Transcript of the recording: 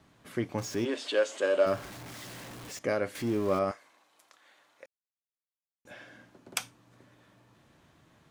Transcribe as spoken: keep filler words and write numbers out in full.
frequency. It's just that uh, it's got a few uh,